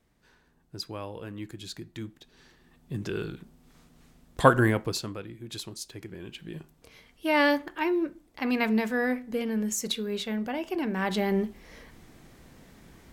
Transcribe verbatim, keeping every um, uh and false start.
as well. And you could just get duped into partnering up with somebody who just wants to take advantage of you. Yeah, I'm, I mean, I've never been in this situation, but I can imagine